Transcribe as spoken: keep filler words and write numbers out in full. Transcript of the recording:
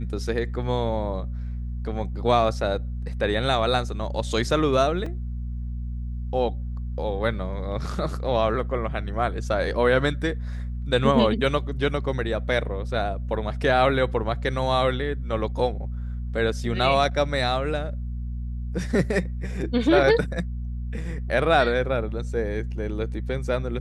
Entonces es como, como, wow, o sea, estaría en la balanza, ¿no? O soy saludable o, o bueno, o, hablo con los animales, ¿sabes? Obviamente, de nuevo, yo no, yo no comería perro, o sea, por más que hable o por más que no hable, no lo como. Pero si una Sí. vaca me habla, ¿sabes? Es raro, es raro, no sé, lo lo estoy pensando, lo